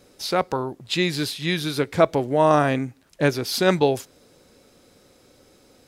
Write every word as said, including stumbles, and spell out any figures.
Supper, Jesus uses a cup of wine as a symbol